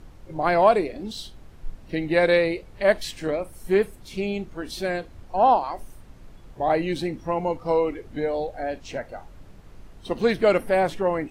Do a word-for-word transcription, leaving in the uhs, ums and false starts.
my audience can get a extra fifteen percent off by using promo code BILL at checkout. So please go to fast growing